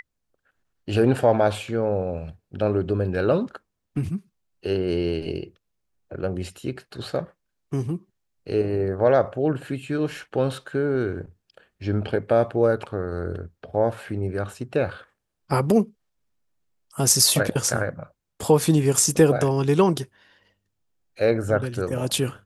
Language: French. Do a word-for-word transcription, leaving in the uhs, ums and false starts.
J'ai une formation dans le domaine des langues Mhm, et linguistique, tout ça. mhm, Et voilà, pour le futur, je pense que je me prépare pour être euh, prof universitaire. ah bon? Ah, c'est Ouais, super ça. carrément. Prof universitaire Ouais, dans les langues ou la exactement. littérature.